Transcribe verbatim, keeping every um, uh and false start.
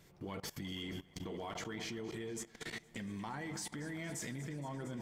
what the the watch ratio is. In my experience, anything longer than